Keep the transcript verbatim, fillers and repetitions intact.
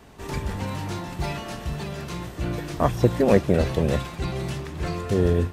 あ、こっちも駅になっとんね。へえ。